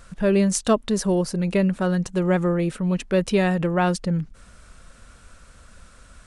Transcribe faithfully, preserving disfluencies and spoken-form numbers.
Napoleon stopped his horse and again fell into the reverie from which Berthier had aroused him.